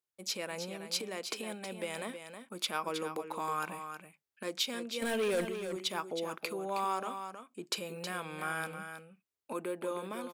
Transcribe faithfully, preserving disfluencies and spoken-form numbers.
cito anyim ci latinne bene ocako lubo kore. Lacen gin aryo dong gucako wot ki woro iteng nam man. Ododo man